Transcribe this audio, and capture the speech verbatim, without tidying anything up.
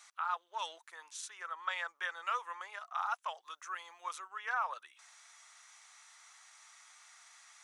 I woke and seeing a man bending over me, I thought the dream was a reality.